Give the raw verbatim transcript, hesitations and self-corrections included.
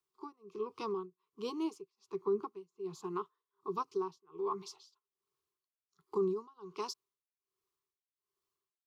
kuitenkin lukemaan Genesiksestä, kuinka vesi ja sana ovat läsnä luomisessa. Kun Jumalan käs